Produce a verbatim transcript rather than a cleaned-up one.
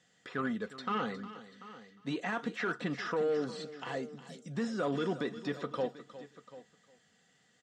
period of time. The aperture controls, I, this is a little bit difficult